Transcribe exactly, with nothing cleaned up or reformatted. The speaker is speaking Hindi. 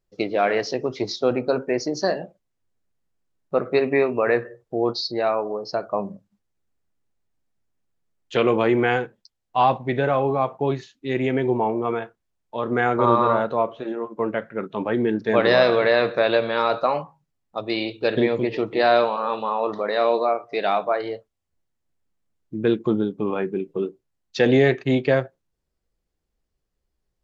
की झाड़, ऐसे कुछ हिस्टोरिकल प्लेसेस है, पर फिर भी वो बड़े फोर्ट्स या वो ऐसा कम है। चलो भाई, मैं आप इधर आओगे आपको इस एरिया में घुमाऊंगा मैं, और मैं अगर उधर आया हाँ, तो आपसे जरूर कांटेक्ट करता हूँ भाई, मिलते हैं बढ़िया है दोबारा है। बढ़िया है, पहले मैं आता हूँ। अभी गर्मियों की बिल्कुल छुट्टियां है, वहाँ माहौल बढ़िया होगा, फिर आप आइए। बिल्कुल बिल्कुल भाई बिल्कुल। चलिए ठीक है।